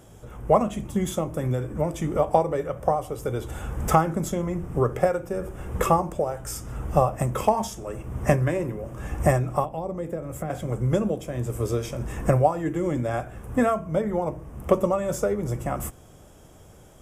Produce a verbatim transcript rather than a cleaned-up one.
Why don't you do something that, why don't you automate a process that is time-consuming, repetitive, complex, uh, and costly, and manual, and uh, automate that in a fashion with minimal change of physician. And while you're doing that, you know, maybe you want to put the money in a savings account.